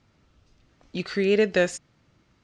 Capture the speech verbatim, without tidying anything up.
You created this